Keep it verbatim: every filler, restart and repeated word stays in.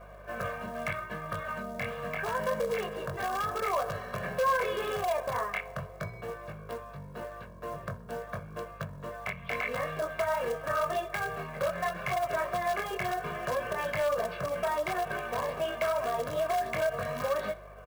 Как ответить на вопрос, кто ли это? Наступает Новый год, вдруг нам все программа идет. Он про елочку поет, каждый дома его ждет. Может,